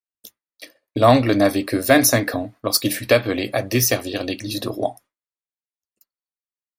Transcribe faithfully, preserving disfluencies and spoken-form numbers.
Langle n'avait que vingt-cinq ans lorsqu'il fut appelé à desservir l'église de Rouen.